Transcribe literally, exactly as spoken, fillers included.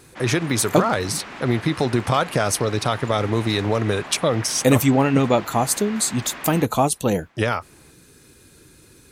I shouldn't be surprised. Oh. I mean, people do podcasts where they talk about a movie in one minute chunks. So. And if you want to know about costumes, you find a cosplayer. Yeah.